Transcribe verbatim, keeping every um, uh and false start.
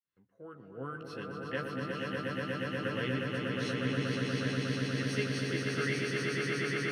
Important words and definitions related to